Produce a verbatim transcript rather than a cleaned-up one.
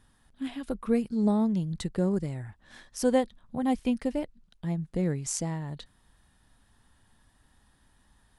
I have a great longing to go there, so that when I think of it, I am very sad.